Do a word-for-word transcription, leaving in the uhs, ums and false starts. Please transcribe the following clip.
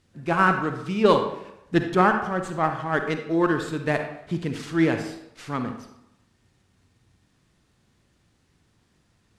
God revealed the dark parts of our heart in order so that he can free us from it.